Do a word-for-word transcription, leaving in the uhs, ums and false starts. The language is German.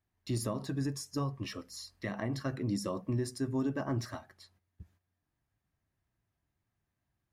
Die Sorte besitzt Sortenschutz, der Eintrag in die Sortenliste wurde beantragt.